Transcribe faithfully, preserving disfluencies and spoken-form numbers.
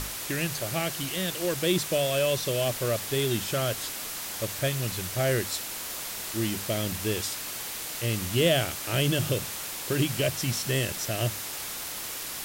If you're into hockey and or baseball, I also offer up daily shots of Penguins and Pirates where you found this. And yeah, I know, pretty gutsy stance, huh?